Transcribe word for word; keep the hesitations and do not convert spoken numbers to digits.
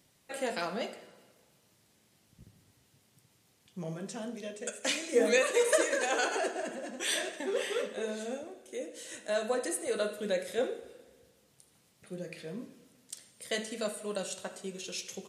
Keramik? Momentan wieder Textilien. Okay. Äh, Walt Disney oder Brüder Grimm? Brüder Grimm. Kreativer Flow oder strategische Struktur?